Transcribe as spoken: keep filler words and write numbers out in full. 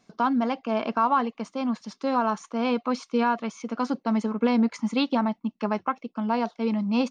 andmeleke ega avalikest teenustest tööalaste e-posti aadresside kasutamise probleem üksnes riigiametnikke, vaid praktika on laialt levinud nii